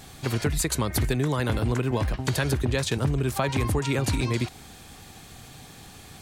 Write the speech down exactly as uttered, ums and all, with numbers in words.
Over thirty-six months with a new line on unlimited welcome. In times of congestion, unlimited five G and four G L T E may be